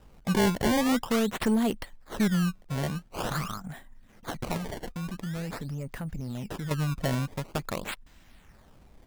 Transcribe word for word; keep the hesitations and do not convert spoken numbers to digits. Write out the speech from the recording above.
There's only chords to light, hidden, then song. Append that into the noise of the accompaniment you have intended for Freckles.